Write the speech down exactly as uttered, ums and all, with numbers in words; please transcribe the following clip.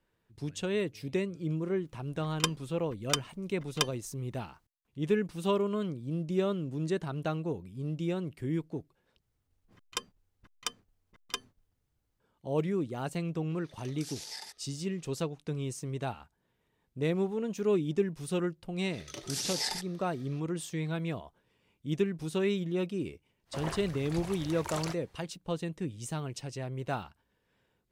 부처의 주된 임무를 담당하는 부서로 열한 개 부서가 있습니다. 이들 부서로는 인디언 문제 담당국, 인디언 교육국, 어류 야생동물 관리국, 지질조사국 등이 있습니다. 내무부는 주로 이들 부서를 통해 부처 책임과 임무를 수행하며 이들 부서의 인력이 전체 내무부 인력 가운데 팔십 퍼센트 이상을 차지합니다.